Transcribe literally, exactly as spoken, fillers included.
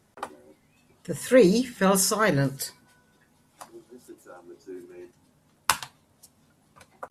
The three fell silent.